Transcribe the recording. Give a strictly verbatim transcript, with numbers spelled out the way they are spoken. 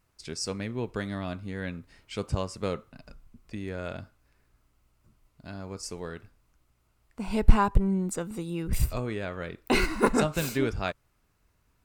So maybe we'll bring her on here and she'll tell us about the uh, uh, what's the word? The hip happenings of the youth. Oh yeah, right. Something to do with high.